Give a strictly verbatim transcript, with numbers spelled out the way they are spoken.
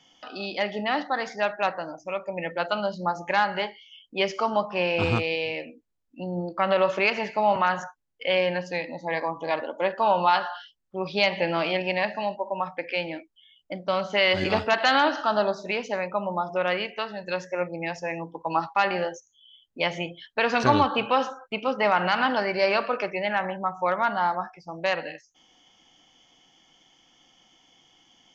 Y el guineo es parecido al plátano, solo que mira, el plátano es más grande y es como Ajá. que mm, cuando lo fríes es como más, eh, no sé, no sabría cómo explicártelo, pero es como más crujiente, ¿no? Y el guineo es como un poco más pequeño. Entonces, Ahí y los va. plátanos cuando los fríes se ven como más doraditos, mientras que los guineos se ven un poco más pálidos y así. Pero son Claro. como tipos, tipos de bananas, lo diría yo, porque tienen la misma forma, nada más que son verdes.